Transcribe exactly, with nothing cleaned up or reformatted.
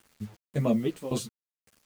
immer mittwochs